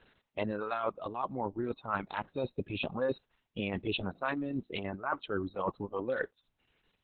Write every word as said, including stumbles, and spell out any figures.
and it allowed a lot more real-time access to patient lists and patient assignments and laboratory results with alerts.